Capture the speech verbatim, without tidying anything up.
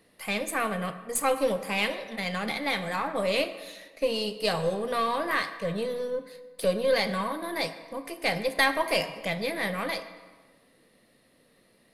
tháng sau mà nó sau khi một tháng này nó đã làm ở đó rồi ấy, thì kiểu nó lại kiểu như kiểu như là nó nó lại có cái cảm giác, tao có cái cảm giác là nó lại